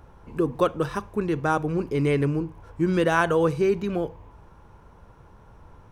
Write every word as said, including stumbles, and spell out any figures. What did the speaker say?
ɗo goɗɗo hakkunde baaba mum e nene mum yummiraɗo o heedimo